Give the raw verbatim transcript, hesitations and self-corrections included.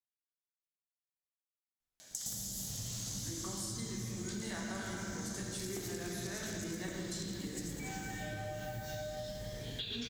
Un consigne fut mené à Paris pour statuer de l'affaire, mais n'aboutit guère.